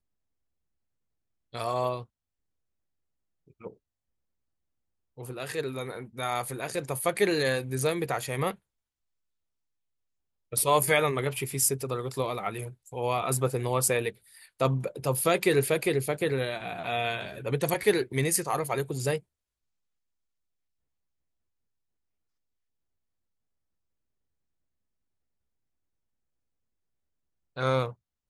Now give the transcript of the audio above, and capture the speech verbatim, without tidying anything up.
اه. وفي الاخر ده, ده في الاخر، طب فاكر الديزاين بتاع شيماء؟ بس هو فعلا ما جابش فيه الست درجات اللي هو قال عليهم، فهو اثبت ان هو سالك. طب طب فاكر فاكر فاكر آه... طب انت فاكر منيسي اتعرف عليكم ازاي؟ اه.